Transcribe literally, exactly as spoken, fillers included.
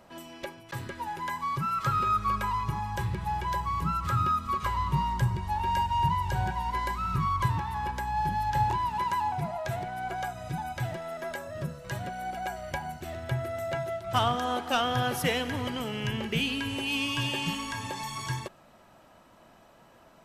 ఆకాశము నుండి